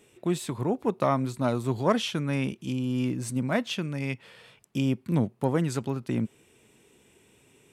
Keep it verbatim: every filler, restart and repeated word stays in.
якусь групу, там, не знаю, з Угорщини і з Німеччини, і, ну, повинні заплатити їм.